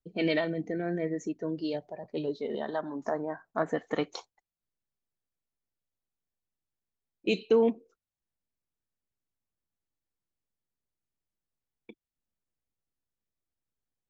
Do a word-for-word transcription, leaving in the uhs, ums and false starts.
Y generalmente no necesita un guía para que lo lleve a la montaña a hacer trekking. ¿Y tú?